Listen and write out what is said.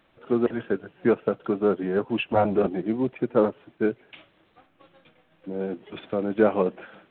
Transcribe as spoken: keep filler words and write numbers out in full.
گذاری خیلی سیاست گذاری هوشمندانه‌ای بود که توسط دوستان جهاد